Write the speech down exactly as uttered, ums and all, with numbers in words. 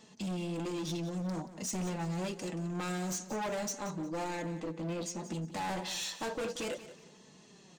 eh, le dijimos no, se le van a dedicar más horas a jugar, a entretenerse, a pintar, a cualquier